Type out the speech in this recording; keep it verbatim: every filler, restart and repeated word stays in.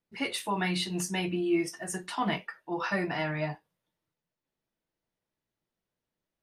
Pitch formations may be used as a tonic or home area.